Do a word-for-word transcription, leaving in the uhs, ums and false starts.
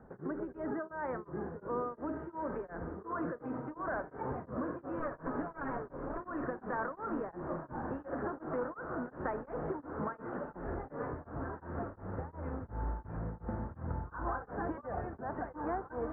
Мы тебе желаем э, в учебе только пятерок, мы тебе желаем только здоровья, и чтобы ты рос настоящим мальчиком. Федя, наша семья